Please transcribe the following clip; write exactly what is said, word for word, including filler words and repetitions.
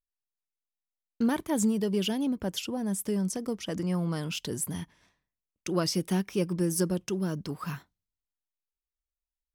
Marta z niedowierzaniem patrzyła na stojącego przed nią mężczyznę. Czuła się tak, jakby zobaczyła ducha.